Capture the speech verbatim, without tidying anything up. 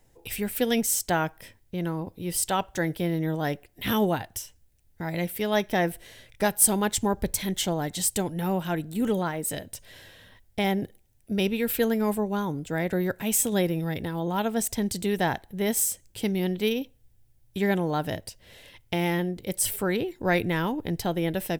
if you're feeling stuck, you know, you've stopped drinking and you're like, now what? Right? I feel like I've got so much more potential. I just don't know how to utilize it. And maybe you're feeling overwhelmed, right? Or you're isolating right now. A lot of us tend to do that. This community, you're going to love it. And it's free right now until the end of February.